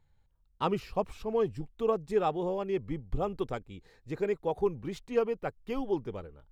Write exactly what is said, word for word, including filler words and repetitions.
আমি সবসময় যুক্তরাজ্যের আবহাওয়া নিয়ে বিভ্রান্ত থাকি, যেখানে কখন বৃষ্টি হবে তা কেউ বলতে পারে না।